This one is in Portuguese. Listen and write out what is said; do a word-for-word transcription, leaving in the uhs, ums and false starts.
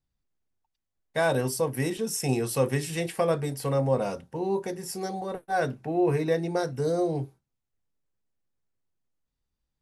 Cara, eu só vejo assim, eu só vejo gente falar bem do seu namorado. Pô, cadê seu namorado? Porra, ele é animadão.